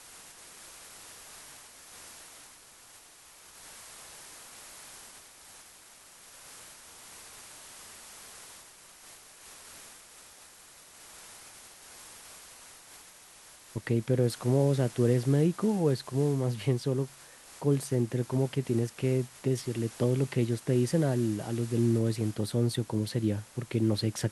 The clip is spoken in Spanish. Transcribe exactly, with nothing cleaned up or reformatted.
Ok, pero es como, o sea, ¿tú eres médico o es como más bien solo call center, como que tienes que decirle todo lo que ellos te dicen al- a los del nueve once o cómo sería? Porque no sé